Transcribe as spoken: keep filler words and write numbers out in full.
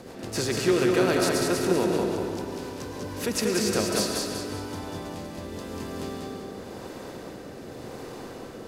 to secure the guides to the floor, fitting the stops.